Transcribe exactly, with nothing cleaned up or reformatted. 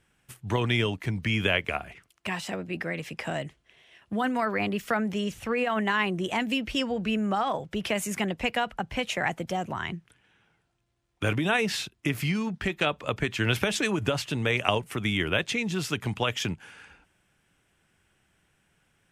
Broneal can be that guy. Gosh, that would be great if he could. One more, Randy, from the three oh nine. The M V P will be Mo because he's going to pick up a pitcher at the deadline. That'd be nice if you pick up a pitcher, and especially with Dustin May out for the year. That changes the complexion.